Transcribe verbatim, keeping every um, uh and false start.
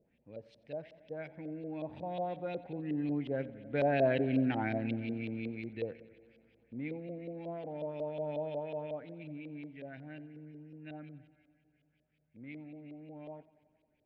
واستفتحوا وخاب كل جبار عنيد من ورائه جهنم من ورائه